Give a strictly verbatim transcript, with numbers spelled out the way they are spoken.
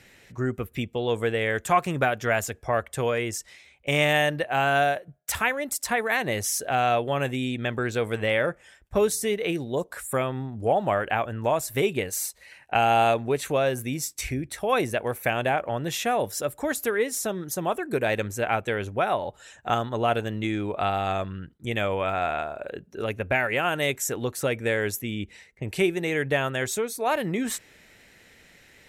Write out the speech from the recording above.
group of people over there talking about Jurassic Park toys. And uh, Tyrant Tyrannus, uh, one of the members over there, posted a look from Walmart out in Las Vegas, uh, which was these two toys that were found out on the shelves. Of course, there is some some other good items out there as well. Um, a lot of the new, um, you know, uh, like the Baryonyx. It looks like there's the Concavenator down there. So there's a lot of new stuff.